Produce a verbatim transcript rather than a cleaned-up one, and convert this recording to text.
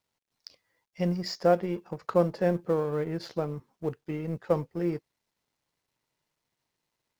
Any study of contemporary Islam would be incomplete.